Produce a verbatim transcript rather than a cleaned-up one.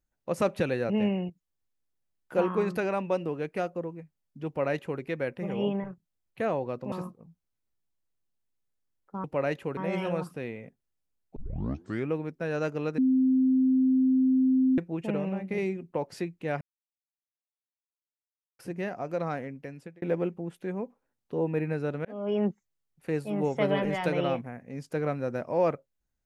और सब चले जाते हैं। हम्म। कल को हाँ। इंस्टाग्राम बंद हो गया, क्या करोगे? जो पढ़ाई छोड़ के बैठे हो, वही ना। क्या होगा तुमसे? हाँ। तो पढ़ाई कहाँ छोड़ना ही रहेगा। समझते हैं। ये लोग भी इतना ज्यादा गलत है। ये पूछ रहा हूँ ना हम्म। कि टॉक्सिक क्या है, टॉक्सिक है। अगर हाँ इंटेंसिटी लेवल पूछते हो तो मेरी नज़र में तो इन फेसबुक, वो इंस्टाग्राम ज्यादा ही है। इंस्टाग्राम है, इंस्टाग्राम ज्यादा है। और